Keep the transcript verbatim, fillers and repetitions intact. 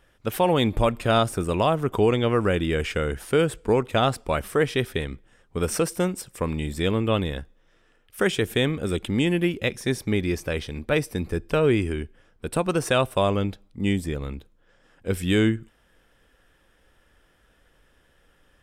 The following podcast is a live recording of a radio show first broadcast by Fresh F M with assistance from New Zealand On Air. Fresh F M is a community access media station based in Te Tauihu, the top of the South Island, New Zealand. If you